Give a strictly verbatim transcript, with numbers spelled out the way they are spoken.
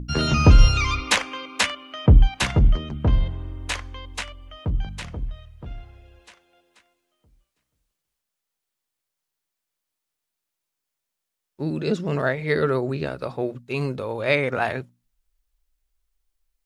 Ooh, this one right here though, we got the whole thing though. Hey, like